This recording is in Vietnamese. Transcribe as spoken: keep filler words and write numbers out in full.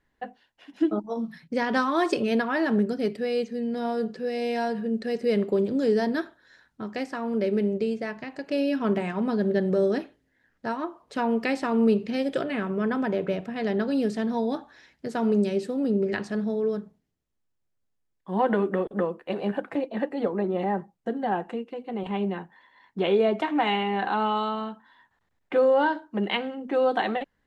Ờ, giá đó chị nghe nói là mình có thể thuê thuê ờ, thuê ờ, thuê, thuê thuyền của những người dân á. Ờ, cái xong để mình đi ra các các cái hòn đảo mà gần gần bờ ấy. Đó, trong cái xong mình thấy cái chỗ nào mà nó mà đẹp đẹp á, hay là nó có nhiều san hô á, cái xong mình nhảy xuống mình mình lặn san hô luôn. Ồ, được được được, em em thích cái em thích cái vụ này nha, tính là cái cái cái này hay nè. Vậy à, chắc là ờ, trưa á, mình ăn trưa tại mấy